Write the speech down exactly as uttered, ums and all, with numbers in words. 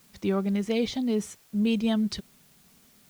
The organization is medium to